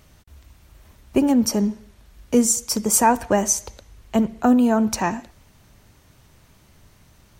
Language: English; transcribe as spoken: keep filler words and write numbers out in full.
Binghamton is to the southwest and Oneonta